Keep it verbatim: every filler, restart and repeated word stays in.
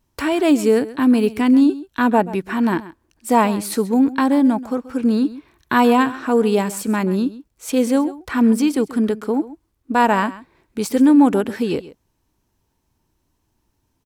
थाई रायजो आमेरिकानि आबाद बिफानआ, जाय सुबुं आरो नखरफोरनि आया हावरिया सिमानि सेजौ थामजि जौखोन्दोखौ बारा, बिसोरनो मदद होयो।